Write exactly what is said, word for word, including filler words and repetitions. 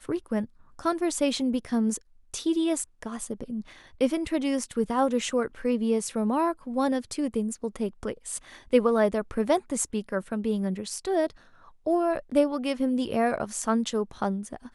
frequent, conversation becomes tedious gossiping. If introduced without a short previous remark, one of two things will take place. They will either prevent the speaker from being understood, or they will give him the air of Sancho Panza,